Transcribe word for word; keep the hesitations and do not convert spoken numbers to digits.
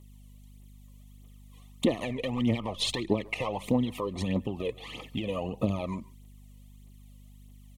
Yeah, and, and when you have a state like California, for example, that, you know, um,